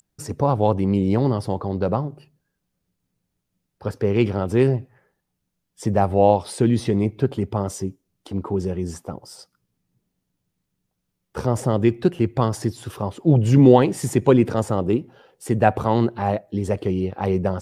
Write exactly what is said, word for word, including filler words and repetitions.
c'est pas avoir des millions dans son compte de banque. Prospérer, grandir, c'est d'avoir solutionné toutes les pensées qui me causaient résistance. Transcender toutes les pensées de souffrance, ou du moins, si ce n'est pas les transcender, c'est d'apprendre à les accueillir, à les danser.